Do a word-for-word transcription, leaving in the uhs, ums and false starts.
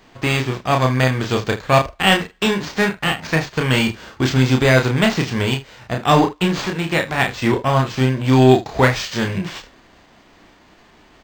ideas with other members of the club, and instant access to me, which means you'll be able to message me and I will instantly get back to you answering your questions.